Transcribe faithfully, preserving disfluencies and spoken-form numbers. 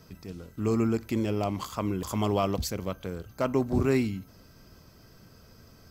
la loolu la Kiné Lam xamle xamal waa l'Observateur cadeau bu rëy